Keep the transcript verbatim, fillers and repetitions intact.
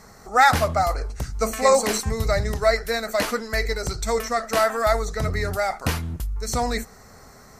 rap about it. The flow so smooth, I knew right then if I couldn't make it as a tow truck driver, I was gonna be a rapper. This only